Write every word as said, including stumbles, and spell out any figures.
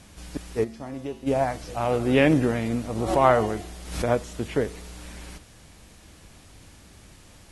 Okay, trying to get the axe out of the end grain of the firewood. That's the trick.